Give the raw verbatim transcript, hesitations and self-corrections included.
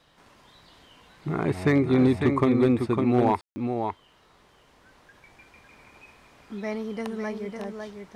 I think you need to convince it more. more. Benny, he doesn't like your touch.